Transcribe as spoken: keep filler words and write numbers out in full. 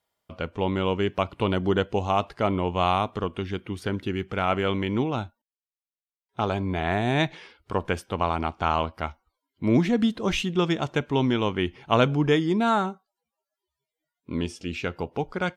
Teplomilovi, pak to nebude pohádka nová, protože tu jsem ti vyprávěl minule. Ale ne, protestovala Natálka. Může být o Šídlovi a Teplomilovi, ale bude jiná. Myslíš jako pokrač